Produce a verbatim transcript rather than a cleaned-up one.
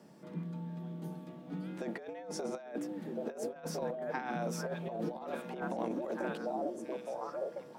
The good news is that this vessel has a lot of people on board that